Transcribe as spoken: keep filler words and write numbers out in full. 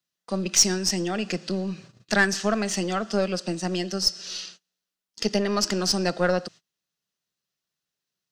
convicción, Señor, y que tú transformes, Señor, todos los pensamientos que tenemos que no son de acuerdo a tu